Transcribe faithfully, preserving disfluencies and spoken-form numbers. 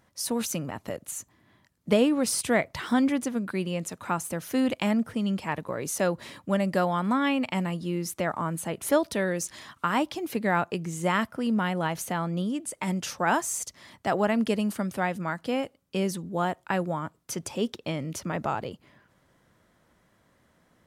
sourcing methods. They restrict hundreds of ingredients across their food and cleaning categories. So when I go online and I use their on-site filters, I can figure out exactly my lifestyle needs and trust that what I'm getting from Thrive Market is what I want to take into my body.